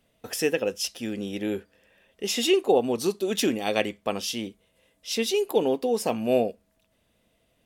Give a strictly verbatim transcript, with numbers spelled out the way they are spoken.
惑星だから地球にいる。で主人公はもうずっと宇宙に上がりっぱなし。主人公のお父さんも